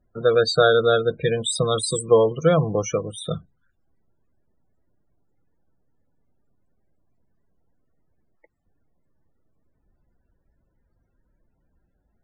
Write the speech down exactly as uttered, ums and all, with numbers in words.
vesairelerde pirinç sınırsız dolduruyor mu boş olursa?